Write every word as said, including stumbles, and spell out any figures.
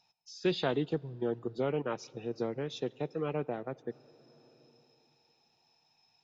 سه شریک بنیانگذار نسل هزاره شرکت مرا دعوت به